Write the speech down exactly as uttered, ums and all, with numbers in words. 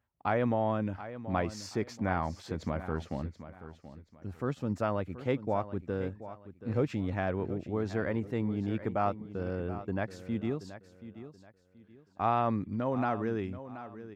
I am on I am my on, sixth now sixth since my now, first one. Since my first one. The first one sounded like a cakewalk with the coaching you had. Was, was there anything unique about the the next few deals? Um, no, not really. No, not really.